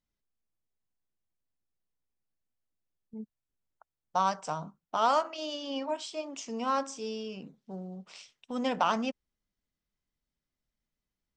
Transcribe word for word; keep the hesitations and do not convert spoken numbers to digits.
음, 맞아. 마음이 훨씬 중요하지. 뭐, 돈을 많이